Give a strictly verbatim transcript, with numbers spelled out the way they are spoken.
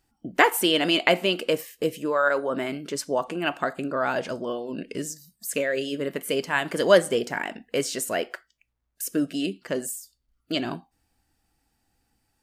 That scene, I mean, I think if if you're a woman, just walking in a parking garage alone is scary, even if it's daytime, because it was daytime. It's just, like, spooky because, you know,